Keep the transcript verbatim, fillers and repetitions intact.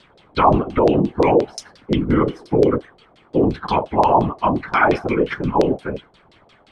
Dom-Dom-Kloster in Würzburg und Kaplan am Kaiserlichen Hofe.